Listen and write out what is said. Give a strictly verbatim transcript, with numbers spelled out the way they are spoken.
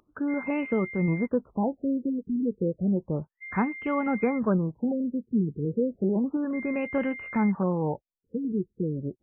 空兵装と水滴耐水で食べてためと、環境の前後にいちねんずつの土平素 よんじゅうミリメートル 機関砲を整備している。